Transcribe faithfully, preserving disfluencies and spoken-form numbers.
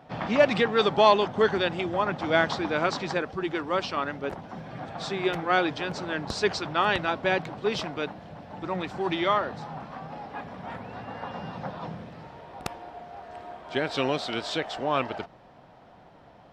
He had to get rid of the ball a little quicker than he wanted to, actually. The Huskies had a pretty good rush on him, but see young Riley Jensen there in six of nine, not bad completion, but, but only forty yards. Jensen listed at six one, but the